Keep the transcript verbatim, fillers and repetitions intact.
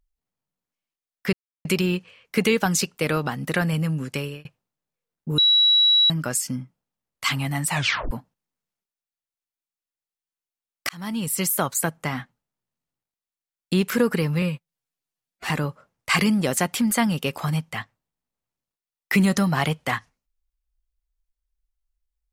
그들이 그들 방식대로 만들어내는 무대에 무대한 것은 당연한 사실이고 가만히 있을 수 없었다. 이 프로그램을 바로 다른 여자 팀장에게 권했다. 그녀도 말했다.